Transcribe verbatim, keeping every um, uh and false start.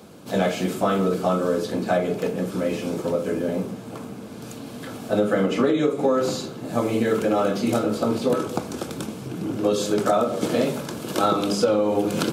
and actually find where the condor is, can tag it, get information for what they're doing. And then for amateur radio, of course, how many here have been on a T hunt of some sort? Most of the crowd, okay. Um, so